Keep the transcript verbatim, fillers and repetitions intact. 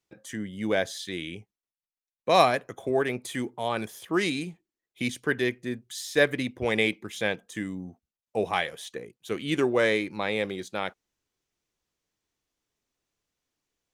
to U S C, but according to On three, he's predicted seventy point eight percent to Ohio State. So either way, Miami is not